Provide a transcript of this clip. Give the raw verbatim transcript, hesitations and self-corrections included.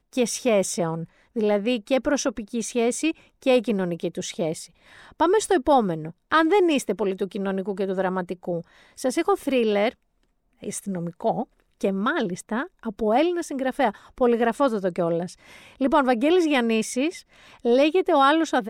και σχέσεων, δηλαδή και προσωπική σχέση και η κοινωνική του σχέση. Πάμε στο επόμενο. Αν δεν είστε πολύ του κοινωνικού και του δραματικού, σας έχω θρίλερ, αστυνομικό και μάλιστα από Έλληνα συγγραφέα, πολυγραφότατο κιόλας. Λοιπόν, Βαγγέλης Γιαννήσης, λέγεται ο άλλος